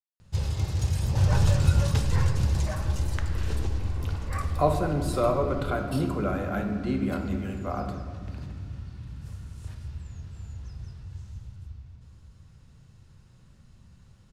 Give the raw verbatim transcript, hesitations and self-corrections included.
Auf seinem Server betreibt Nikolai ein Debian-Derivat.